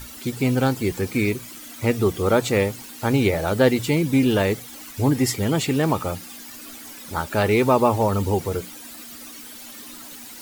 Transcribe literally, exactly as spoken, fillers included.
की केंद्रांत येतकीर हें दोतोराचें आनी येरादारीचेंय बील लायत म्हूण दिसलें नाशिल्लें म्हाका. नाका रे बाबा हो अणभव परत.